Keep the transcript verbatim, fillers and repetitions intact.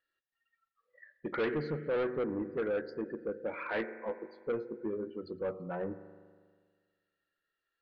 The greatest authority on meteorites stated that the height of its first appearance was about nine